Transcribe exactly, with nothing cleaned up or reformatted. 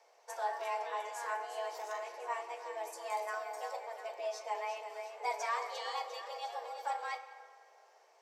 तौर पे आज हाजी सामी और शबाना की वारदा की वर्सी अल्लाह उनकी खिदमत में पेश कर रहे हैं। दर्जात की इल्लत लेकिन ये कबूल फरमा